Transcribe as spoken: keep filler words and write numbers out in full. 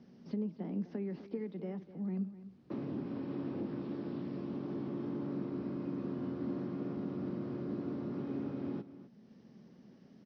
anything, so you're scared to death for him.